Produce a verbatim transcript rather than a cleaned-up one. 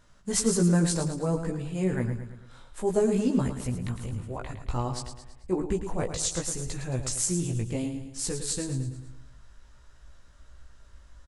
This was a most unwelcome hearing, for though he might think nothing of what had passed, it would be quite distressing to her to see him again so soon.